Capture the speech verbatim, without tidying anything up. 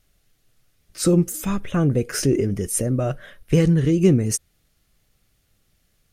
Zum Fahrplanwechsel im Dezember werden regelmäßig